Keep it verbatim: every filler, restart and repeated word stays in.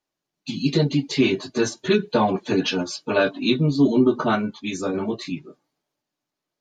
Die Identität des Piltdown-Fälschers bleibt ebenso unbekannt wie seine Motive.